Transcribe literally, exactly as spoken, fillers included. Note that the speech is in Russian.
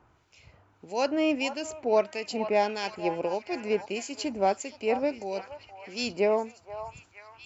Водные виды спорта. Чемпионат Европы две тысячи двадцать первый год. Видео.